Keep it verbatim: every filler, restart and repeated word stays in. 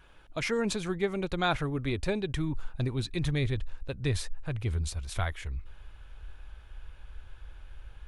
Assurances were given that the matter would be attended to, and it was intimated that this had given satisfaction.